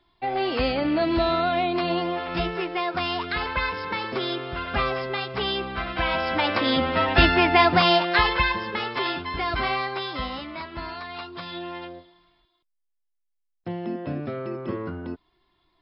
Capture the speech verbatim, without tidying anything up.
In the morning, this is the way I brush my teeth, brush my teeth, brush my teeth. This is the way I brush my teeth so early in the morning.